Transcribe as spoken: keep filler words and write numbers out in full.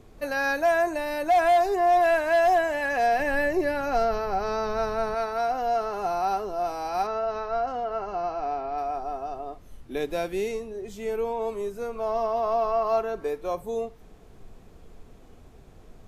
لا لا لا لا يا لدوين شيرو مزمار بتوفو